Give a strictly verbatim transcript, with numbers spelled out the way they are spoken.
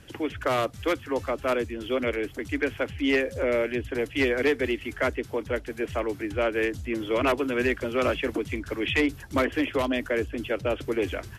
spus ca toți locatarii din zonele respective să fie, uh, să le fie reverificate contracte de salubrizare din zonă, având în vedere că în zona cel puțin Cărușei mai sunt și oameni care sunt certați cu legea.